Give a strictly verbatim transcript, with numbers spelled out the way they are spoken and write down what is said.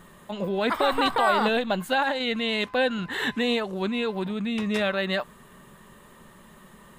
โอ้โหเปิ้ลนี่ต่อยเลยหมันไส้นี่เปิ้ลนี่โอ้โหนี่โอ้โหดูนี่นี่อะไรเนี่ย